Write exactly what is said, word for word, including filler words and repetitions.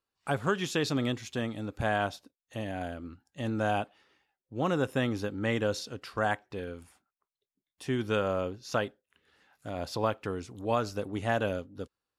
I've heard you say something interesting in the past, um, in that one of the things that made us attractive to the site uh, selectors was that we had a the